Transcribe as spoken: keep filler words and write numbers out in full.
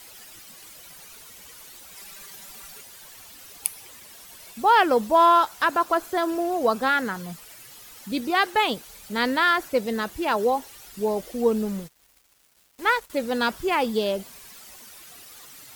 Bọọlụ bọ abakwasemu wɔ Ghana no, dibea bɛn na na Stephen Appiah wɔ wɔ kuo no mu. Na Stephen Appiah yɛ